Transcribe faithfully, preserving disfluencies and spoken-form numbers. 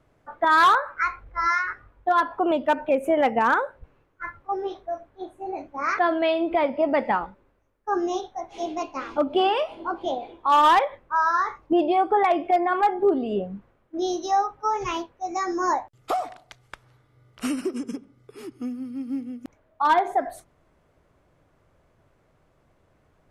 अक्का अक्का तो आपको मेकअप कैसे लगा? आपको मेकअप कैसे लगा? कमेंट करके बताओ। कमेंट करके बताओ। Okay okay. और और वीडियो को लाइक करना मत भूलिए। वीडियो को लाइक करना मत और सब्सक्राइब